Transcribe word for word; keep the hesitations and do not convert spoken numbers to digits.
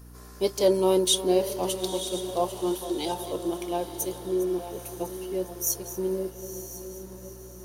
Mit der neuen Schnellfahrstrecke braucht man von Erfurt nach Leipzig nur noch etwa vierzig Minuten.